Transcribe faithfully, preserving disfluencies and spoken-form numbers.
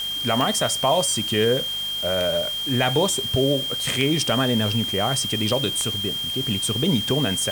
la manière que ça se passe, c'est que euh, là-bas, pour créer justement l'énergie nucléaire, c'est qu'il y a des genres de turbines. Okay? Puis les turbines, ils tournent à une certaine